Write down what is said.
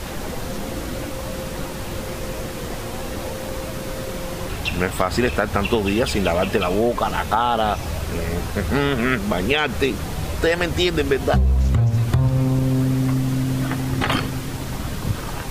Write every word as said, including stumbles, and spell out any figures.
No es fácil estar tantos días sin lavarte la boca, la cara, eh, bañarte. Ustedes me entienden, ¿verdad?